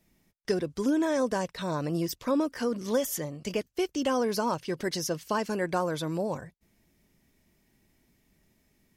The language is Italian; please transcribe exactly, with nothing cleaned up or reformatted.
Go to Blue Nile dot com and use promo code LISTEN to get fifty dollars off your purchase of five hundred dollars or more.